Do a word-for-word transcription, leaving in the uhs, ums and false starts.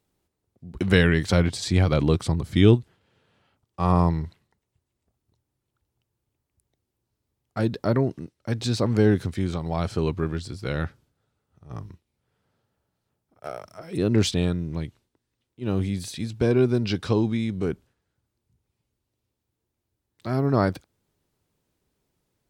very excited to see how that looks on the field. Um, I, I don't, I just, I'm very confused on why Phillip Rivers is there. Um, I understand, like, you know, he's, he's better than Jacoby, but I don't know. I,